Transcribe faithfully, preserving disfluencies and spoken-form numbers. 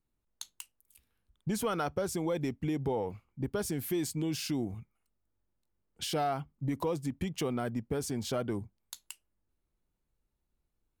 This one na person wey dey play ball. The person face no show sha because the picture na the person shadow.